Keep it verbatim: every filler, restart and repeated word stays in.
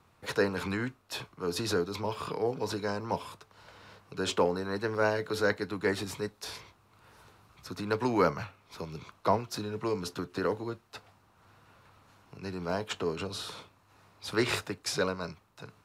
eigentlich nichts, weil sie soll das machen, auch, was sie gerne macht. Und dann stehe ich nicht im Weg und sage, du gehst jetzt nicht zu deinen Blumen, sondern ganz zu deinen Blumen, es tut dir auch gut. Und nicht im Weg stehen, ist das ein wichtiges Element.